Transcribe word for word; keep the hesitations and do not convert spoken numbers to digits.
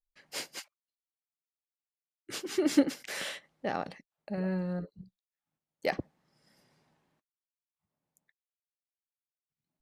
Ya, vale. Eh, ya.